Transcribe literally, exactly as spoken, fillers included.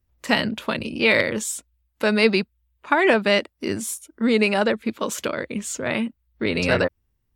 ten, twenty years. But maybe part of it is reading other people's stories, right? Reading right. other